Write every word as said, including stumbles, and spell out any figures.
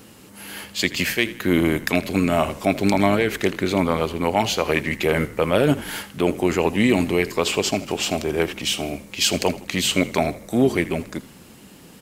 Ce qui fait que quand on, a, quand on en enlève quelques-uns dans la zone orange, ça réduit quand même pas mal. Donc aujourd'hui, on doit être à soixante pour cent d'élèves qui sont, qui, sont en, qui sont en cours et donc